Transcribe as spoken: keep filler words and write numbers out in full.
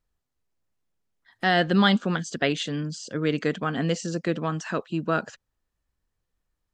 Uh, the mindful masturbation's a really good one, and this is a good one to help you work